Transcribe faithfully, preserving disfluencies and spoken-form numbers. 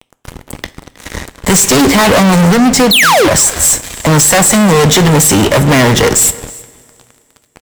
The state had only limited interests in assessing the legitimacy of marriages.